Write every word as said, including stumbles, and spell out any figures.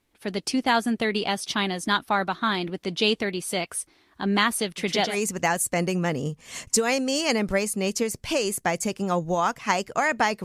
For the two thousand thirty S, China's not far behind with the J thirty-six, a massive trajectory without spending money. Join me and embrace nature's pace by taking a walk, hike, or a bike